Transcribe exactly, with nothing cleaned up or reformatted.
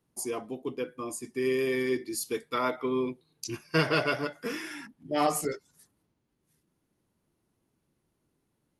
Il y a beaucoup d'intensité, du spectacle. Non, c'est...